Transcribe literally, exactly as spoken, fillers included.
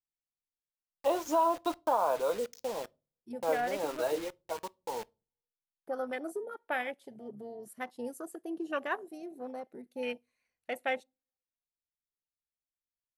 Exato, cara, olha só. E o Tá pior é que vendo? Aí acaba com. pelo menos uma parte do- dos ratinhos você tem que jogar vivo, né? Porque faz parte